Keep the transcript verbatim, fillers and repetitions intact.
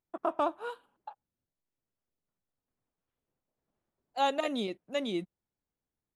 呃，那你那你